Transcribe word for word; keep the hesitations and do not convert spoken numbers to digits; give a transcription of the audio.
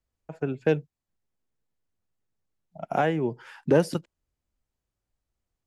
في الفيلم. ايوه. ده يا اسطى